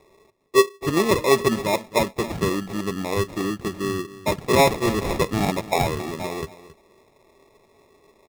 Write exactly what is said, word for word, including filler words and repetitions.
But to me what opens up like the stages and most is because I feel like they're just sitting on the fire, you know.